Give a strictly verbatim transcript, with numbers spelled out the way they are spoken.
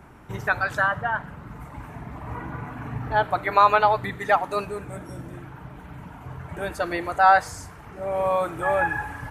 Isang kalsada. Yan, pag yumaman ako, bibili ako doon, doon, doon, doon. Doon sa may mataas. Doon, doon.